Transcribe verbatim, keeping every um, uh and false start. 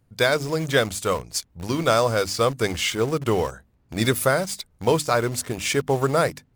Dazzling gemstones. Blue Nile has something she'll adore. Need it fast? Most items can ship overnight.